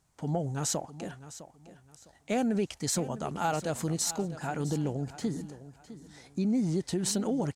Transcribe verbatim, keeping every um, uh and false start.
på många saker. En viktig sådan är att det har funnits skog här under lång tid. I nio tusen år